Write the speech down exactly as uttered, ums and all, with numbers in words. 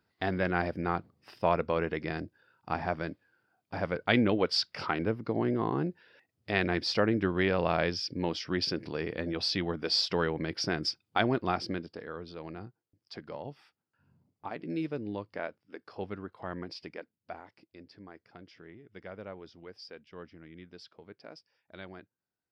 and then I have not thought about it again. I haven't, I haven't, I know what's kind of going on, and I'm starting to realize most recently, and you'll see where this story will make sense. I went last minute to Arizona to golf. I didn't even look at the COVID requirements to get back into my country. The guy that I was with said, George, you know, you need this COVID test. And I went,